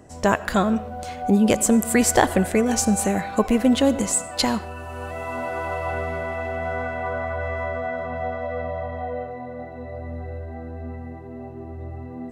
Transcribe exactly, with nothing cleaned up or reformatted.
dot com, and you can get some free stuff and free lessons there. Hope you've enjoyed this. Ciao.